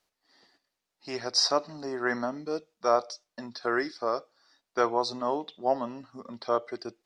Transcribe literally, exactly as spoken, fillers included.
He had suddenly remembered that in Tarifa there was an old woman who interpreted